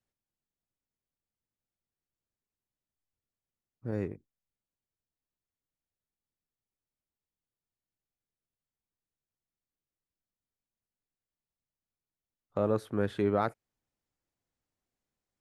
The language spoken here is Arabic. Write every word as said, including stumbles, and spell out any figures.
ايوه. خلاص ماشي، ابعت.